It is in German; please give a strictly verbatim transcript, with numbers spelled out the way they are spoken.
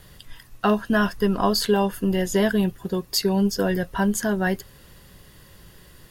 Auch nach dem Auslaufen der Serienproduktion soll der Panzer weiterhin